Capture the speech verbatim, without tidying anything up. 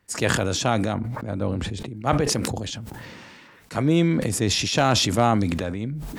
סקי חדשה גם, ליד ההורים שיש לי. מה בעצם קורה שם? קמים איזה שישה, שבעה מגדלים,